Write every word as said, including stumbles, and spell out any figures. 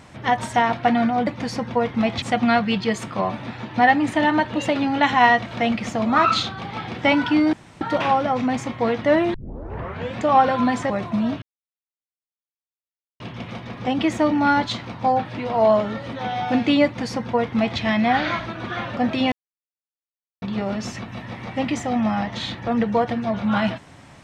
at sa panonood to support my sa mga videos ko. Maraming salamat po sa inyong lahat. Thank you so much. Thank you to all of my supporters, to all of my support me. Thank you so much. Hope you all continue to support my channel. Continue videos. Thank you so much from the bottom of my